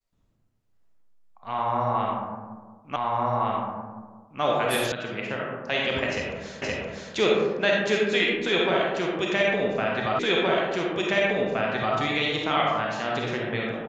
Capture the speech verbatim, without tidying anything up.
啊，那我还得那就没事儿了，他已经排钱了，钱了，就那就最最坏就不该共犯，对吧？最坏就不该共犯，对吧？就应该一翻二翻，实际上这个事儿就没有用。